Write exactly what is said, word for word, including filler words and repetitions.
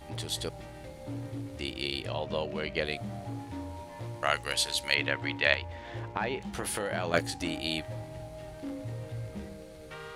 to still D E, although we're getting progress is made every day. I prefer L X D E